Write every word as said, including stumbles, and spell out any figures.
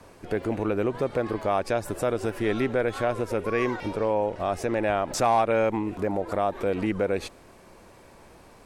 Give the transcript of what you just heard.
pe câmpurile de luptă pentru ca această țară să fie liberă și astăzi să trăim într-o asemenea țară democrată, liberă.